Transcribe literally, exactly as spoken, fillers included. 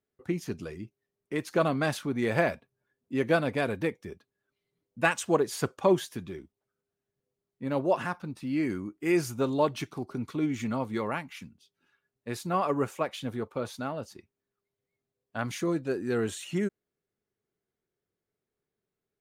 repeatedly, it's going to mess with your head. You're going to get addicted. That's what it's supposed to do. You know, what happened to you is the logical conclusion of your actions. It's not a reflection of your personality. I'm sure that there is huge